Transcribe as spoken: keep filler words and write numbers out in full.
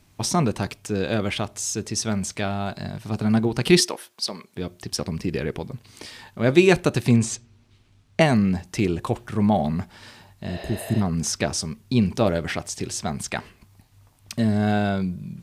rasande takt översatts till svenska författaren Agota Kristoff, som vi har tipsat om tidigare i podden. Och jag vet att det finns en till kortroman på franska som inte har översatts till svenska.